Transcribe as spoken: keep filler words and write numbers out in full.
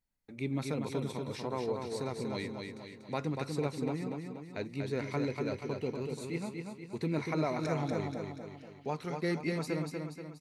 هتجيب مثلا بطاطس مقشره وتغسلها في الميه. بعد ما تغسلها في الميه هتجيب زي حله كده، هتحط البطاطس فيها وتملى الحله على اخرها ميه، وهتروح جايب ايه مثلا